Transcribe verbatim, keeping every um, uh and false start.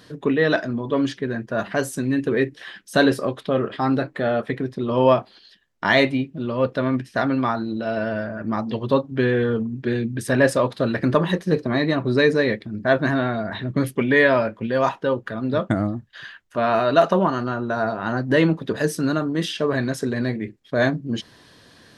الكلية لا، الموضوع مش كده. انت حاسس ان انت بقيت سلس اكتر، عندك آه، فكرة اللي هو عادي، اللي هو تمام بتتعامل مع ال- آه، مع الضغوطات ب... ب... بسلاسة اكتر. لكن طبعا حتة الاجتماعية دي انا كنت زي زيك، انت عارف ان احنا احنا كنا في كلية كلية واحدة والكلام ده. اه. فلا طبعا انا لا، انا دايما كنت بحس ان انا مش شبه الناس اللي هناك دي، فاهم؟ مش